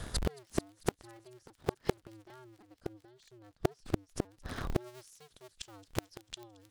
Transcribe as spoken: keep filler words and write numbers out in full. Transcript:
Advertising support had been done by the convention that was used, and all received with transports of joy.